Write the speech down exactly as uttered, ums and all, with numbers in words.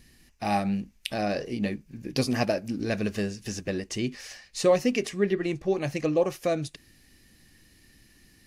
um, uh, you know, it doesn't have that level of vis visibility. So I think it's really, really important. I think a lot of firms